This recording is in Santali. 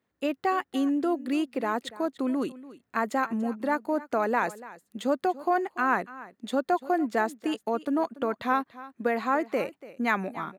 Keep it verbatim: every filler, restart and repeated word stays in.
ᱮᱴᱟᱜ ᱤᱱᱫᱳᱼᱜᱨᱤᱠ ᱨᱟᱡᱽ ᱠᱚ ᱛᱩᱞᱩᱡ ᱟᱡᱟᱜ ᱢᱩᱫᱽᱨᱟ ᱠᱚ ᱛᱚᱞᱟᱥ ᱡᱷᱚᱛᱚᱠᱷᱚᱱ ᱟᱨ ᱡᱷᱚᱛᱚᱠᱷᱚᱱ ᱡᱟᱹᱥᱛᱤ ᱚᱛᱱᱚᱜ ᱴᱚᱴᱷᱟ ᱵᱮᱲᱦᱟᱣᱛᱮ ᱧᱟᱢᱚᱜᱼᱟ ᱾